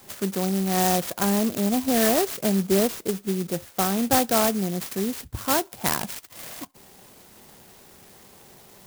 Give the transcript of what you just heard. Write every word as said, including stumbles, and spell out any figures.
for joining us. I'm Anna Harris, and this is the Defined by God Ministries podcast.